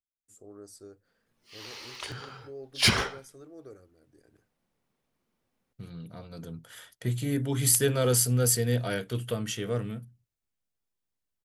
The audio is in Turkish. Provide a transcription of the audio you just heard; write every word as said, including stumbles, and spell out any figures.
sonrası. Yani en çok mutlu olduğum dönemler sanırım o dönemlerdi yani. Hmm, anladım. Peki bu hislerin arasında seni ayakta tutan bir şey var mı?